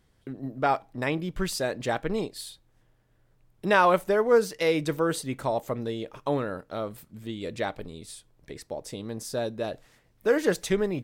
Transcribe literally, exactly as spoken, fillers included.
about ninety percent Japanese. Now, if there was a diversity call from the owner of the Japanese baseball team and said that there's just too many